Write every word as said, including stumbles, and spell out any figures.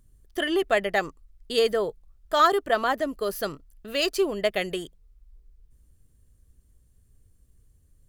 త్రుళ్ళిపడటం, ఏదో కారు ప్రమాదం కోసం వేచి ఉండకండి.